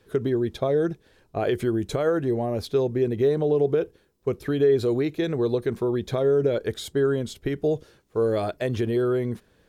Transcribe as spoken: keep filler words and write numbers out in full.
Could be retired. Uh, if you're retired, you want to still be in the game a little bit, put three days a week in. We're looking for retired, uh, experienced people for uh, engineering,